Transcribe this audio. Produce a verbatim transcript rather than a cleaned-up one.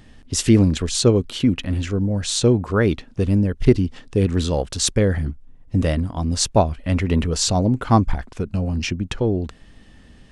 His feelings were so acute and his remorse so great that in their pity they had resolved to spare him, and then, on the spot, entered into a solemn compact that no one should be told.